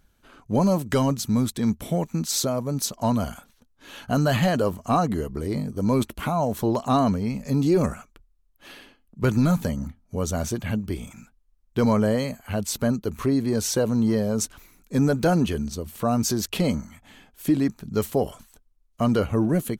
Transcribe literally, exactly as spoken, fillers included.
one of God's most important servants on earth, and the head of arguably the most powerful army in Europe. But nothing was as it had been. De Molay had spent the previous seven years in the dungeons of France's king, Philippe the Fourth, under horrific